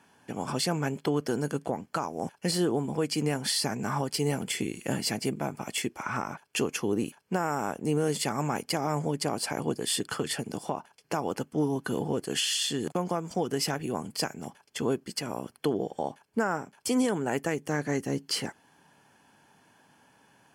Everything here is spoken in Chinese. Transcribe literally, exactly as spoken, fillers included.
好像蛮多的那个广告哦，但是我们会尽量删，然后尽量去呃想尽办法去把它做处理。那你们想要买教案或教材或者是课程的话，到我的部落格或者是关关破的虾皮网站哦，就会比较多哦。那今天我们来带大概在讲